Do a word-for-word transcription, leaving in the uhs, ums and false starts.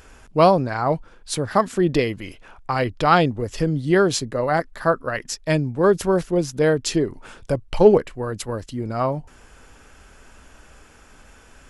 Well now, Sir Humphrey Davy, I dined with him years ago at Cartwright's, and Wordsworth was there too, the poet Wordsworth, you know."